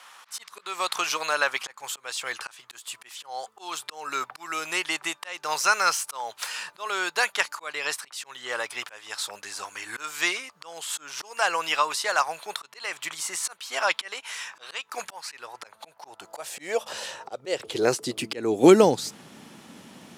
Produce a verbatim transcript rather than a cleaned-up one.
Titre de votre journal avec la consommation et le trafic de stupéfiants en hausse dans le Boulonnais. Les détails dans un instant. Dans le Dunkerquois, les restrictions liées à la grippe aviaire sont désormais levées. Dans ce journal, on ira aussi à la rencontre d'élèves du lycée Saint-Pierre à Calais, récompensés lors d'un concours de coiffure. À Berck, l'Institut Callot relance